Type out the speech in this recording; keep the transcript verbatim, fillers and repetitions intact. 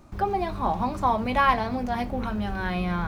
ก็มันยังขอห้องซ้อมไม่ได้แล้วมึงจะให้กูทำยังไงอ่ะ